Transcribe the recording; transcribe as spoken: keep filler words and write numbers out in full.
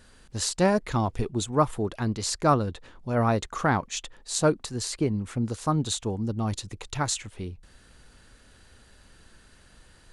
The stair carpet was ruffled and discoloured where I had crouched, soaked to the skin from the thunderstorm the night of the catastrophe.